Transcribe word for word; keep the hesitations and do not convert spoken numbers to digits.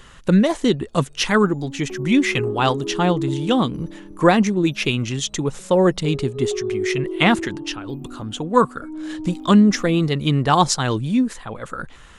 The method of charitable distribution while the child is young gradually changes to authoritative distribution after the child becomes a worker. The untrained and indocile youth, however,